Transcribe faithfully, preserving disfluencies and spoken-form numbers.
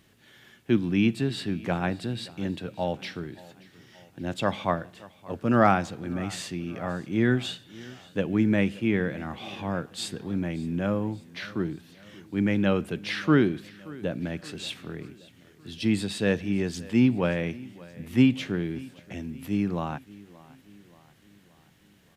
who leads us, who guides us into all truth. And that's our heart. Open our eyes that we may see, our ears that we may hear, and our hearts that we may know truth. We may know the truth that makes us free. As Jesus said, He is the way, the truth, and the life.